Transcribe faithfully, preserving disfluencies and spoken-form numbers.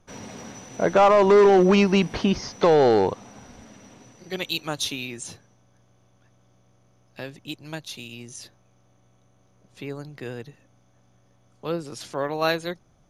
I got a little wheelie pistol. I'm gonna eat my cheese. I've eaten my cheese. Feeling good. What is this, fertilizer?